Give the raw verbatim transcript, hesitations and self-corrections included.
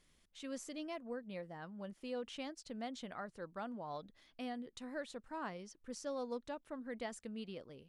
She was sitting at work near them when Theo chanced to mention Arthur Brunwald, and, to her surprise, Priscilla looked up from her desk immediately.